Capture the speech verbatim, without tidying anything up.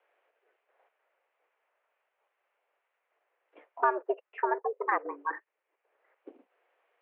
ความคิดเขามันต้องขนาดไหนวะ